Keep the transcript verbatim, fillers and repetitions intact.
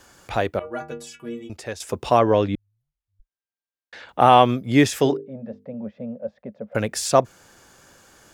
paper, rapid screening test for pyrrole. Um, useful in distinguishing a schizophrenic sub